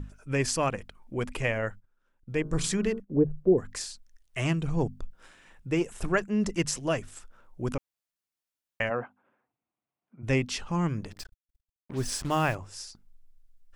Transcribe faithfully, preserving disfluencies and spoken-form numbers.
They sought it with care. They pursued it with forks and hope. They threatened its life with a fire. They charmed it with smiles.